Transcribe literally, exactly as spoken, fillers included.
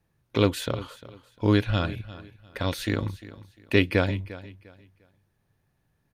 glywsoch, hwyrhau, calsiwm, deugain.